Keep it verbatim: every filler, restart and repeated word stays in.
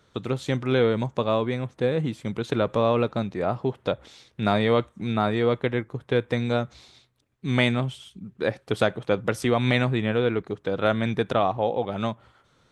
Nosotros siempre le hemos pagado bien a ustedes y siempre se le ha pagado la cantidad justa. Nadie va, nadie va a querer que usted tenga menos, este, o sea, que usted perciba menos dinero de lo que usted realmente trabajó o ganó.